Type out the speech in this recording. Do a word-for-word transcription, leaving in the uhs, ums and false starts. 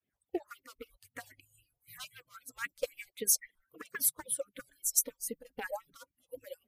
que está ali, as maquiagens, como é que as construtoras estão se preparando para o melhor?